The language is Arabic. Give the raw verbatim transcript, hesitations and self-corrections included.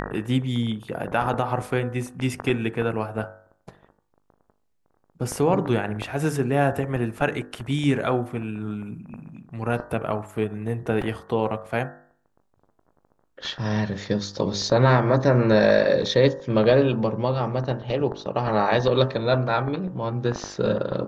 دي بي ده ده حرفيا دي دي سكيل كده لوحدها. بس برضه يعني مش حاسس ان هي هتعمل الفرق الكبير او في المرتب او في ان انت يختارك، فاهم؟ مش عارف يا اسطى، بس انا عامه آه، شايف مجال البرمجه عامه حلو بصراحه. انا عايز اقول لك ان انا ابن عمي مهندس